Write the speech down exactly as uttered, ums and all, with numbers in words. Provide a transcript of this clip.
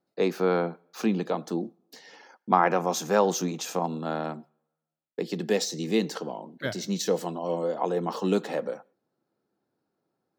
even vriendelijk aan toe. Maar dat was wel zoiets van, uh, weet je, de beste die wint gewoon. Ja. Het is niet zo van oh, alleen maar geluk hebben.